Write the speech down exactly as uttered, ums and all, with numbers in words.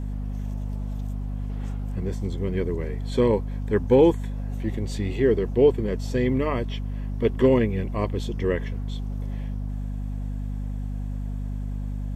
and this one's going the other way. So they're both, if you can see here, they're both in that same notch, but going in opposite directions.